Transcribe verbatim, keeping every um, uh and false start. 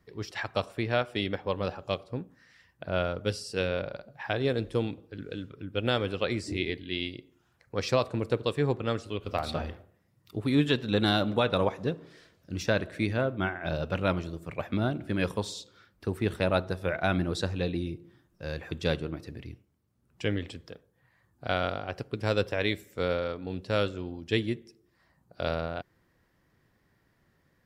وش تحقق فيها في محور ماذا حققتم. آه بس آه حاليا أنتم البرنامج الرئيسي اللي مؤشراتكم مرتبطة فيه هو برنامج تطوير القطاع الناعم. ويوجد لنا مبادرة واحدة نشارك فيها مع برنامج ضيوف الرحمن فيما يخص توفير خيارات دفع آمنة وسهلة للحجاج والمعتمرين. جميل جدا. أعتقد هذا تعريف ممتاز وجيد.